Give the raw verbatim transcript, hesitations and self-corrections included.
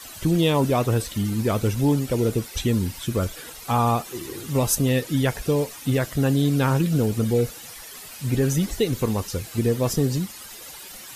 tůně a udělá to hezký, udělá to žbulník a bude to příjemný, super. A vlastně jak to, jak na něj nahlídnout, nebo kde vzít ty informace, kde vlastně vzít